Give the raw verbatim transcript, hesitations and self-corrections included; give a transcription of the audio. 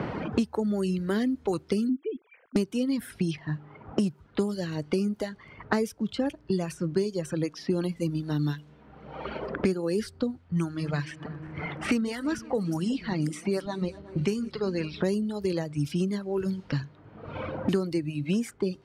y como imán potente me tiene fija y toda atenta a escuchar las bellas lecciones de mi mamá. Pero esto no me basta. Si me amas como hija, enciérrame dentro del reino de la divina voluntad, donde viviste